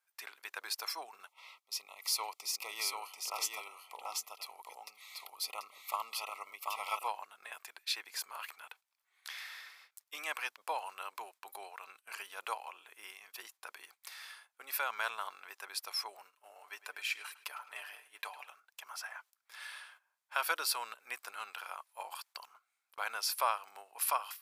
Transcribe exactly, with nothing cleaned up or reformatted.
till Vitaby station med sina exotiska djur, exotiska djur lastade på ångtåg och sedan vandrade de i karavanen ner till Kiviks marknad. Inga-Britt Barner bor på gården Ryadal i Vitaby, ungefär mellan Vitaby station och Vitaby kyrka nere i dalen kan man säga. Här föddes hon nittonhundraarton. Det var hennes farmor och farfar